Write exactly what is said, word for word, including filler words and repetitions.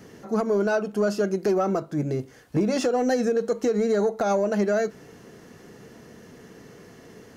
ku hamwe na arutu acio angĩ Ngai wa matu-inĩ rĩrĩa cio na ithuĩ nĩ tũkĩrĩire gũkawona hĩndĩ